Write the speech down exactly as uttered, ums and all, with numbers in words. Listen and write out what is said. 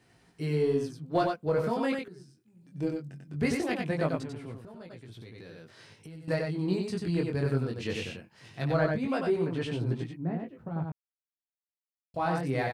is what what a filmmaker, the, the best thing I can think of in terms of a filmmaker's perspective is that you need to be a bit of a magician. And what I mean by being a magician is magic, magic craft requires the act